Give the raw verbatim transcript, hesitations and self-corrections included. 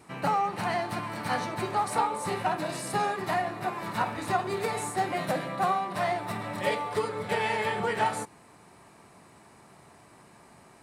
Dans le rêve, un jour tout ensemble, ces femmes se lèvent. À plusieurs milliers se mettent en grève. Écoutez, oui, là.